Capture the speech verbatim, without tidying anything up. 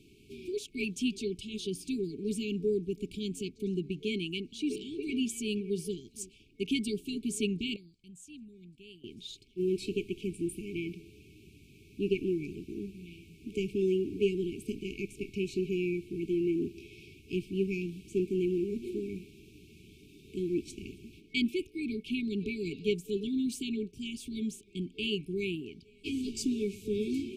First grade teacher Tasha Stewart was on board with the concept from the beginning, and she's already seeing results. The kids are focusing better and seem more engaged. Once you get the kids excited, you get more out of them. Definitely be able to set that expectation higher for them, and if you have something they want to work for, they'll reach that. And fifth grader Cameron Barrett gives the learner-centered classrooms an A grade. It looks more fun.